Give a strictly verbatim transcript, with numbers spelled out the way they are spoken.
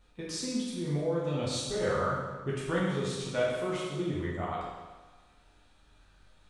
It seems to be more than a spare, which brings us to that first lead we got.